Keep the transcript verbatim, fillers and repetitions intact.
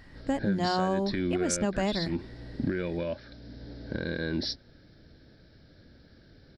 But no, to, it was uh, no better. Some real wealth and